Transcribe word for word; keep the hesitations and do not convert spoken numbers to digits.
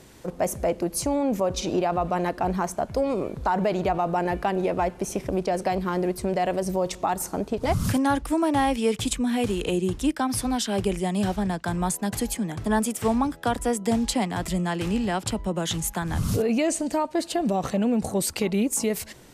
Որպես պետություն, ոչ իրավաբանական հաստատում, տարբեր իրավաբանական եւ այդպիսի միջազգային հանրություն դեռևս ոչ պարզ խնդիրներ։ Քննարկվում է նաեւ երգիչ Մհերի, Էրիկի կամ Սոնա Շահագերդյանի հավանական մասնակցությունը։ Նրանցից ոմանք կարծես դեմ չեն ադրենալինի լավ չափաբաժին ստանալ։ Ես ընդհանրապես չեմ վախենում իմ խոսքերից եւ